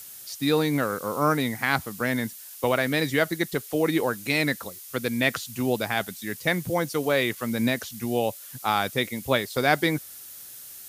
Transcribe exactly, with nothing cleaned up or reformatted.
stealing or, or earning half of Brandon's. But what I meant is you have to get to forty organically for the next duel to happen. So you're ten points away from the next duel uh, taking place. So that being